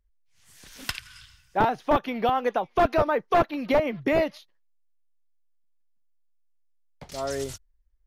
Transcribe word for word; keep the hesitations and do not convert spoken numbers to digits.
That's fucking gone. Get the fuck out of my fucking game, bitch! Sorry.